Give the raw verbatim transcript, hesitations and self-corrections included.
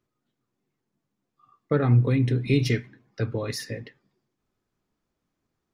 "But I'm going to Egypt," the boy said.